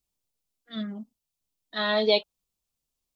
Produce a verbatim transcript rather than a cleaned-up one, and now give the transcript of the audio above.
Ừ. À, vậy